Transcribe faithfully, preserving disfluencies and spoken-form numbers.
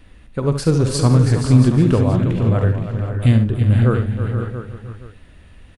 It looks as if someone had cleaned a needle on it, he muttered, and in a hurry.